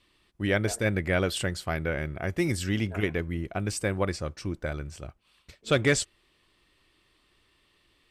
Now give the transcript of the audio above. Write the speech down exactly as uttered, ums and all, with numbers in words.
We understand the Gallup Strengths Finder, and I think it's really great that we understand what is our true talents lah. So I guess